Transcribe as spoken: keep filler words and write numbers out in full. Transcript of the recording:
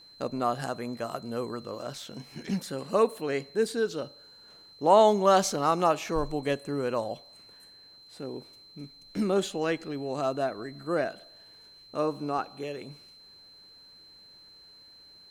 of not having gotten over the lesson. So hopefully, this is a long lesson. I'm not sure if we'll get through it all. So most likely we'll have that regret of not getting